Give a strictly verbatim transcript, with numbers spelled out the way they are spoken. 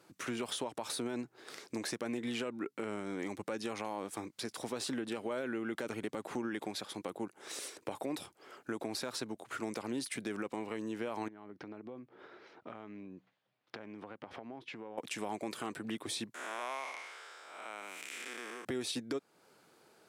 plusieurs soirs par semaine, donc c'est pas négligeable euh, et on peut pas dire genre, enfin c'est trop facile de dire ouais le, le cadre il est pas cool, les concerts sont pas cool. Par contre, le concert c'est beaucoup plus long-termiste, tu développes un vrai univers en lien avec ton album, euh, t'as une vraie performance, tu vas tu vas rencontrer un public aussi, et aussi d'autres